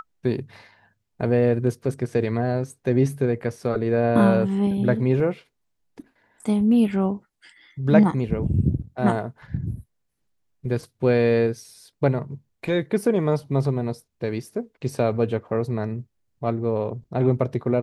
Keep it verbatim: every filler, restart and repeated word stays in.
Sí. A ver, después, ¿qué serie más? ¿Te viste de A casualidad Black ver, Mirror? The Mirror. Black No, Mirror. no. Ah, después, bueno, ¿qué, qué serie más, más o menos te viste? Quizá BoJack Horseman o algo, algo en particular.